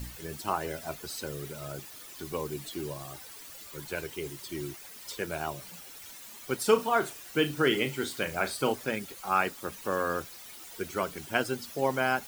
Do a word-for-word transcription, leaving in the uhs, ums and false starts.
an entire episode uh, devoted to uh, or dedicated to Tim Allen. But so far it's been pretty interesting. I still think I prefer the Drunken Peasants format.